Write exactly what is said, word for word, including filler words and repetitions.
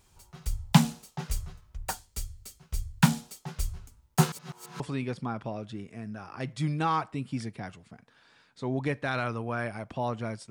Hopefully he gets my apology, and uh, I do not think he's a casual fan. So we'll get that out of the way. I apologize to